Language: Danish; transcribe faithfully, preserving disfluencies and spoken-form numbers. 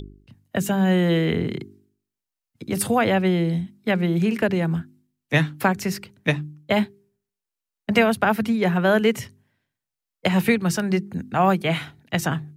Altså, øh, jeg tror, jeg vil, jeg vil helgardere mig. Ja. Faktisk. Ja. Ja. Men det er også bare, fordi jeg har været lidt... Jeg har følt mig sådan lidt... Nå ja, altså...